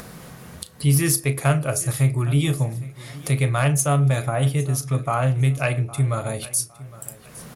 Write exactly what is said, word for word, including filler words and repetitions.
Dies ist bekannt als Regulierung der gemeinsamen Bereiche des globalen Miteigentümerrechts.